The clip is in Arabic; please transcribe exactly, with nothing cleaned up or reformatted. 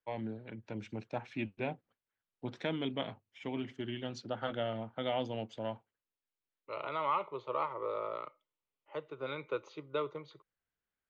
آه، م أنت مش مرتاح فيه ده، وتكمّل بقى، شغل الfreelance ده حاجة حاجة عظمة بصراحة. فأنا معاك بصراحة ب حتّة إن أنت تسيب ده وتمسك